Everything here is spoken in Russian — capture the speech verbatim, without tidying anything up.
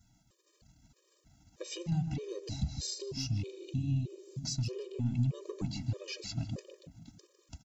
Афина, привет. Слушай, и, к сожалению, не могу быть на вашей свадьбе.